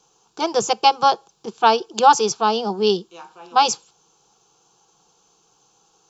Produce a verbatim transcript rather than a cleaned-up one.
then the second bird fly yours is flying away mine is